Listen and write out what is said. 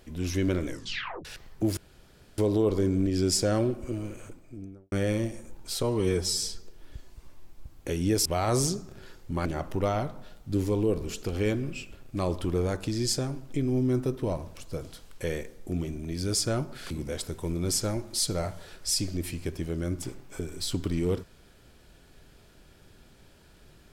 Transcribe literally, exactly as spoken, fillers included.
dos Vimarelhos. O valor da indemnização não é só esse. É essa base, mais a apurar, do valor dos terrenos na altura da aquisição e no momento atual. Portanto, é uma indemnização e desta condenação será significativamente uh, superior